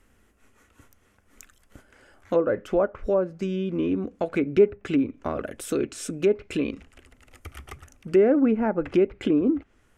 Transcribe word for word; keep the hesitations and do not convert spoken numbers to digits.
All right, what was the name? Okay, get clean. All right, so it's get clean. There we have a get clean.